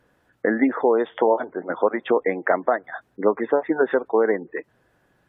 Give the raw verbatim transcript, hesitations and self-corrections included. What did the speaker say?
Él dijo esto antes, mejor dicho, en campaña. Lo que está haciendo es ser coherente.